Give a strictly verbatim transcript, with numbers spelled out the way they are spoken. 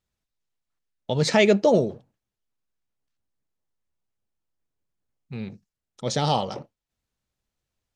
我们猜一个动物。嗯，我想好了。